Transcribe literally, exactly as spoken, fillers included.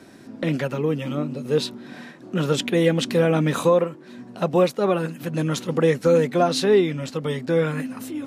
en Cataluña, ¿no? Entonces nosotros creíamos que era la mejor apuesta para defender nuestro proyecto de clase y nuestro proyecto de nación.